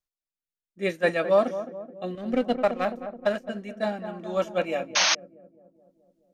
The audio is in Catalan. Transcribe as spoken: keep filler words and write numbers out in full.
Des de llavors, el nombre de parlants ha descendit en ambdues variants.